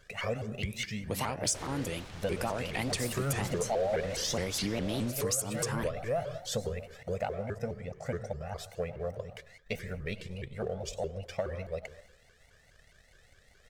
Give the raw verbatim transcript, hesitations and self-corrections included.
How did H G Without responding, the guard entered the tent, where he remained for some time. Like, yeah. So, like, like, I wonder if there will be a critical mass point where, like, if you're making it, you're almost only targeting, like,